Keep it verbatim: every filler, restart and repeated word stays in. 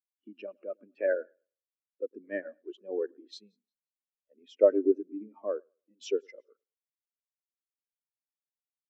He jumped up in terror, but the mare was nowhere to be seen, and he started with a beating heart in search of her.